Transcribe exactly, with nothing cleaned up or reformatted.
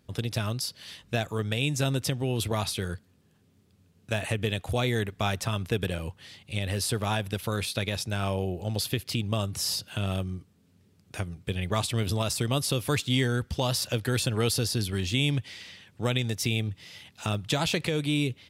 Anthony Towns, that remains on the Timberwolves roster that had been acquired by Tom Thibodeau and has survived the first, I guess now almost fifteen months. Um, haven't been any roster moves in the last three months. So the first year plus of Gerson Rosas' regime running the team. Um, Josh Okogie